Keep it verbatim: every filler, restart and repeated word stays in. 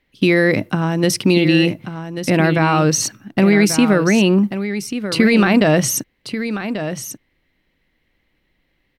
here uh, in this community, here, uh, in, this in community, our vows, and we receive vows, a ring, and we receive a to ring remind us, to remind us